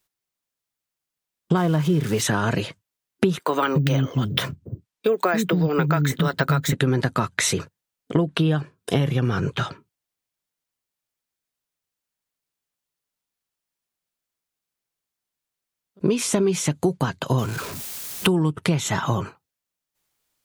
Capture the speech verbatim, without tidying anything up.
Laila Hirvisaari, Pihkovan kellot. Julkaistu vuonna kaksituhattakaksikymmentäkaksi. Lukija Erja Manto. Missä missä kukat on, tullut kesä on.